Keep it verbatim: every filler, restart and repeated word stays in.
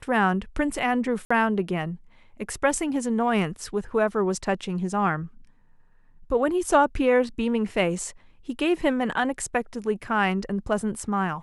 looked round, Prince Andrew frowned again, expressing his annoyance with whoever was touching his arm. But when he saw Pierre's beaming face, he gave him an unexpectedly kind and pleasant smile.